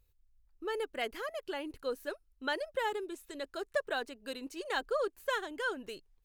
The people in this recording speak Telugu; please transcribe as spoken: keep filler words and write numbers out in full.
మన ప్రధాన క్లయింట్ కోసం మనం ప్రారంభిస్తున్న కొత్త ప్రాజెక్ట్ గురించి నాకు ఉత్సాహంగా ఉంది.